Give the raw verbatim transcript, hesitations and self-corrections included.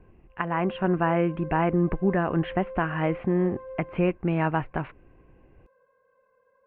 Allein schon, weil die beiden Bruder und Schwester heißen, erzählt mir ja was davon.